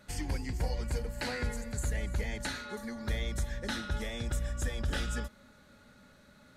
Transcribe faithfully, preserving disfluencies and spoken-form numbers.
You when you fall into the flames, it's the same games with new names and new games, same pains and